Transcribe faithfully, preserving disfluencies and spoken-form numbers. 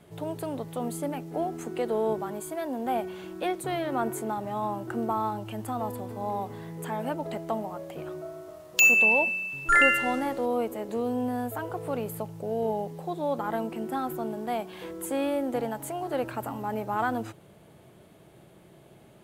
통증도 좀 심했고 붓기도 많이 심했는데 일주일만 지나면 금방 괜찮아져서 잘 회복됐던 것 같아요. 구독! 그 전에도 이제 눈은 쌍꺼풀이 있었고 코도 나름 괜찮았었는데 지인들이나 친구들이 가장 많이 말하는 부분